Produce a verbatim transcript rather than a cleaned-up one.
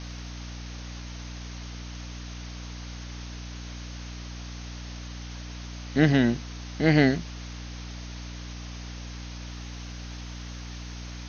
Uhum. Uhum.